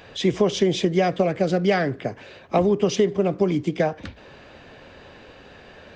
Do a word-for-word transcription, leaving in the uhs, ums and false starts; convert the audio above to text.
si fosse insediato alla Casa Bianca, ha avuto sempre una politica